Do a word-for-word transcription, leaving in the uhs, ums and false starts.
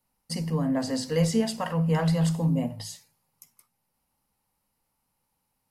Se situen les esglésies parroquials i els convents.